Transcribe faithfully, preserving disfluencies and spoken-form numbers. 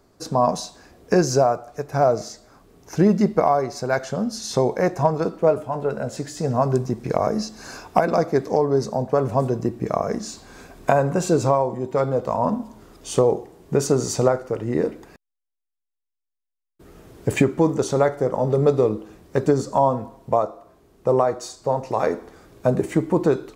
this mouse is that it has three D P I selections, so eight hundred, twelve hundred and sixteen hundred D P Is. I like it always on twelve hundred D P Is, and this is how you turn it on. So this is a selector here. If you put the selector on the middle, it is on, but the lights don't light. And if you put it